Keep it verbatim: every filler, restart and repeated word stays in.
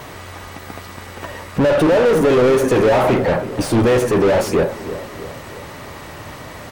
Naturales del oeste de África y sudeste de Asia.